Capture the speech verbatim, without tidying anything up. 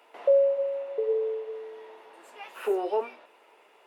Forum